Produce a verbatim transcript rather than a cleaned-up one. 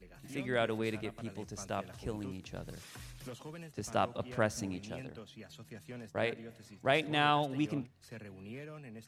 figure out a way to get people to stop killing each other, to stop oppressing each other. Right? Right now, we can